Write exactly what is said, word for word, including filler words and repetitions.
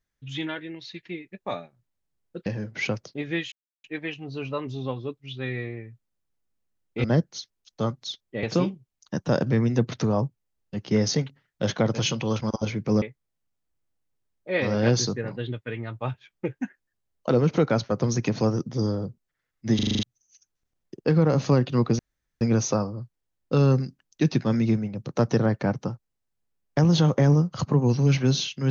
buzinar e não sei o quê. Epá, então, É chato. em vez, em vez de nos ajudarmos uns aos outros, é, A é, net, portanto, é então, assim. é, tá, é bem-vindo a Portugal. Aqui é assim. As cartas são todas mandadas vir pela. É, é a Ela é carta de essa, pá. cidadãs na farinha abaixo. Olha, mas por acaso, pá, estamos aqui a falar de, de, agora a falar aqui numa coisa engraçada. Hum, eu tive uma amiga minha para estar a tirar a carta. Ela já, ela reprovou duas vezes no